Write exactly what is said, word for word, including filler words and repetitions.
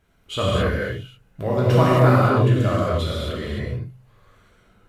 Some days, more than twenty pounds in two thousand seventeen.